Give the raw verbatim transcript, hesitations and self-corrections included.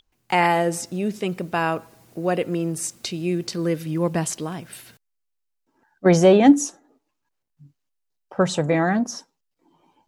as you think about what it means to you to live your best life? Resilience, perseverance,